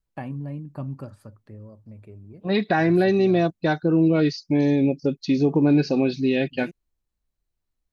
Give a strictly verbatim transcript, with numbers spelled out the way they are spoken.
Timeline कम कर सकते हो अपने के लिए। नहीं जैसे टाइमलाइन नहीं, कि मैं आप अब क्या करूंगा इसमें, मतलब चीजों को मैंने समझ लिया है क्या। ये